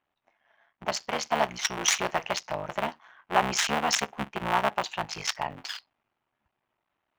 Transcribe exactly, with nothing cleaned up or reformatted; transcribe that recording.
Després de la dissolució d'aquesta orde, la missió va ser continuada pels franciscans.